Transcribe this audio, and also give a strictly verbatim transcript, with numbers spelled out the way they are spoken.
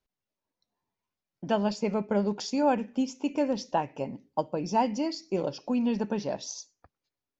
De la seva producció artística destaquen els paisatges i les cuines de pagès.